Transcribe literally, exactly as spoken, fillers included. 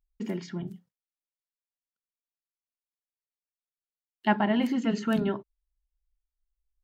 del sueño. La parálisis del sueño